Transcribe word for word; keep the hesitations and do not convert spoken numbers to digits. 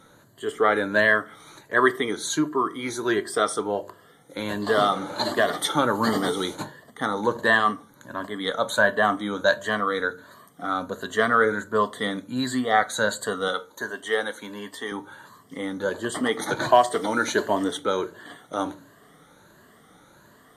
just right in there. Everything is super easily accessible, and um, you've got a ton of room as we kind of look down, and I'll give you an upside down view of that generator. Uh, but the generator's built in, easy access to the to the gen if you need to, and uh, just makes the cost of ownership on this boat um,